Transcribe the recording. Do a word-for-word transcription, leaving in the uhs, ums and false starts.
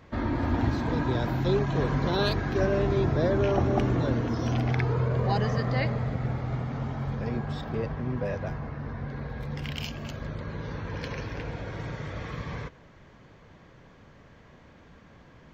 Maybe I think it can't get any better than this. What does it do? Keeps getting better.